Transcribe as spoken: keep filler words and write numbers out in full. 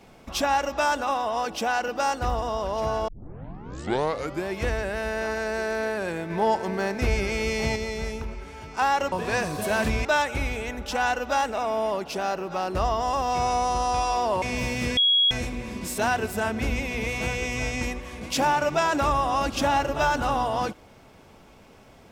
کربلا کربلا وعده مؤمنین ارب بهتری به این کربلا کربلا سرزمین کربلا کربلا